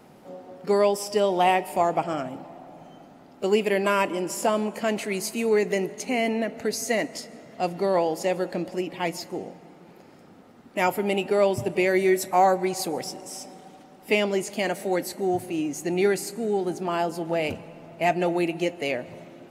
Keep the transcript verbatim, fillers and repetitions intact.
Girls still lag far behind. Believe it or not, in some countries, fewer than ten percent of girls ever complete high school. Now, for many girls, the barriers are resources. Families can't afford school fees. The nearest school is miles away. They have no way to get there.